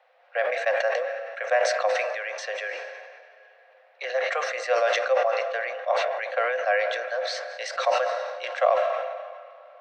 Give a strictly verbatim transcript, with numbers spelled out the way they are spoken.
Remifentanil prevents coughing during surgery. Electrophysiological monitoring of recurrent laryngeal nerves is common intraop.